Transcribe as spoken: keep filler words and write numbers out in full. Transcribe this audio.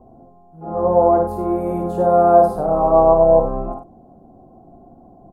Lord, teach us how